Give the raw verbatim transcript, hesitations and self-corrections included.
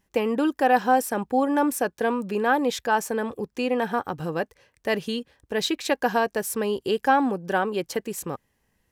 तेण्डुल्करः सम्पूर्णं सत्रं विना निष्कासनम् उत्तीर्णः अभवत् तर्हि प्रशिक्षकः तस्मै एकां मुद्रां यच्छति स्म।